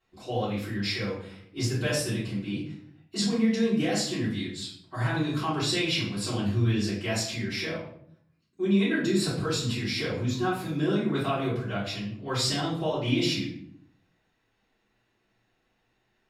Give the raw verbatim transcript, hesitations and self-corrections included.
quality for your show is the best that it can be is when you're doing guest interviews or having a conversation with someone who is a guest to your show. When you introduce a person to your show who's not familiar with audio production or sound quality issue,